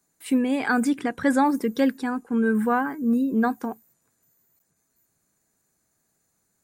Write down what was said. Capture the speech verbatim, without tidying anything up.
Fumer indique la présence de quelqu'un qu'on ne voit ni n'entend.